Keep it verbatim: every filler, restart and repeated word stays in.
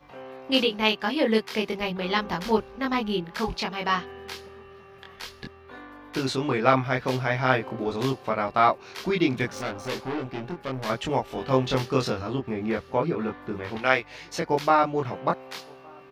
Nghị định này có hiệu lực kể từ ngày mười lăm tháng một năm hai nghìn không trăm hai mươi ba. Từ số mười lăm trên hai nghìn không trăm hai mươi hai của Bộ Giáo dục và Đào tạo quy định việc giảng dạy khối lượng kiến thức văn hóa trung học phổ thông trong cơ sở giáo dục nghề nghiệp có hiệu lực từ ngày hôm nay sẽ có ba môn học bắt